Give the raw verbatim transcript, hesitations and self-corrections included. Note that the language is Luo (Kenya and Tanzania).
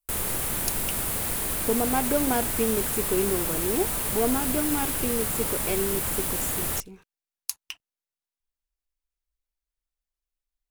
Boma maduong' mar piny Mexico iluongo ni? Boma maduong' mar piny Mexico en Mexico City.